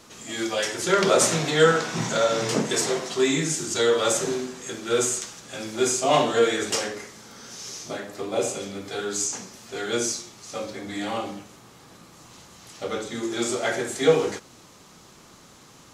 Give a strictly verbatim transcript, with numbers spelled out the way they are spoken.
You like, is there a lesson here? Uh, is there, please, is there a lesson in this? And this song really is like, like the lesson that there's, there is something beyond. But you, is, I could feel the